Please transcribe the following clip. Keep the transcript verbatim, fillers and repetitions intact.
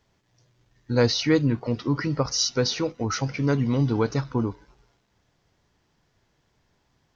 La Suède ne compte aucune participation aux championnats du monde de water-polo.